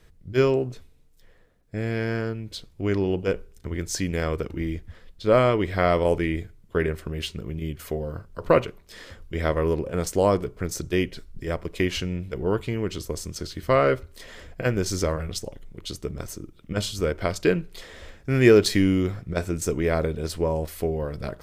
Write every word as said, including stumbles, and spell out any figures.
build, and wait a little bit, and we can see now that we, ta-da, we have all the great information that we need for our project. We have our little N S log that prints the date, the application that we're working in, which is less than sixty-five, and this is our N S log, which is the message, message that I passed in, and then the other two methods that we added as well for that